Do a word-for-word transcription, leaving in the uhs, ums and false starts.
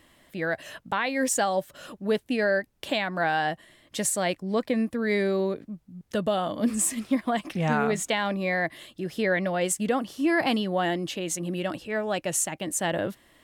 If you're by yourself with your camera, just like looking through the bones and you're like, yeah. who is down here? You hear a noise. You don't hear anyone chasing him. You don't hear like a second set of